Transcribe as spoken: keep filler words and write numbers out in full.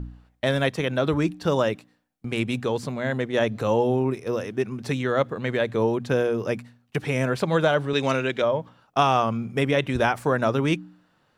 and then I take another week to like maybe go somewhere. Maybe I go like, to Europe, or maybe I go to like Japan or somewhere that I really wanted to go. Um, maybe I do that for another week.